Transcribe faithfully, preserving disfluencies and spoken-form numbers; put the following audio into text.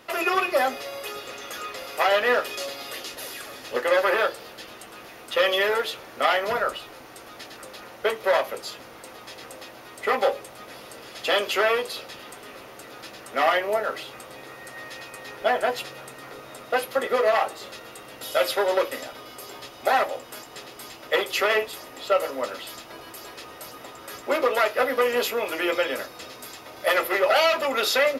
Let me do it again. Pioneer. Look it over here. Ten years, nine winners. Big profits. Trimble. Ten trades, nine winners. Man, that's that's pretty good odds. That's what we're looking at. Marvel. Eight trades, seven winners. We would like everybody in this room to be a millionaire. And if we all do the same